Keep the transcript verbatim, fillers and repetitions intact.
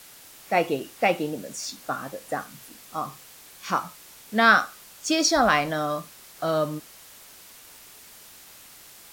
带给带给你们启发的这样子啊。好，那接下来呢，嗯。